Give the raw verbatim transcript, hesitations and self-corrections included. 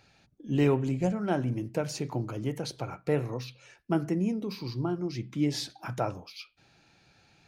Le obligaron a alimentarse con galletas para perros, manteniendo sus manos y pies atados.